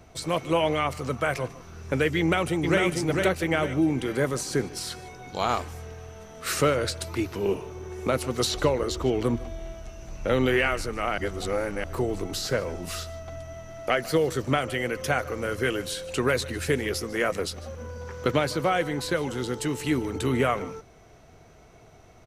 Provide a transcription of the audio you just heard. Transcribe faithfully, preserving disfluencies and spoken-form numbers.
It's not long after the battle, and they've been mounting raids and abducting our wounded ever since. Wow. First people. That's what the scholars called them. Only Azanai call themselves. I thought of mounting an attack on their village to rescue Phineas and the others. But my surviving soldiers are too few and too young.